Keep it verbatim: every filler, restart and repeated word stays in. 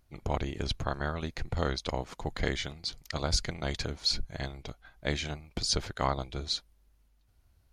body is primarily composed of Caucasians, Alaskan Natives, and Asian Pacific Islanders.